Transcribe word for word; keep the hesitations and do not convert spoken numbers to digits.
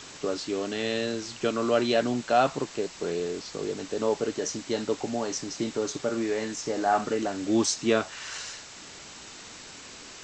situaciones yo no lo haría nunca porque pues obviamente no, pero ya sintiendo como ese instinto de supervivencia, el hambre, la angustia,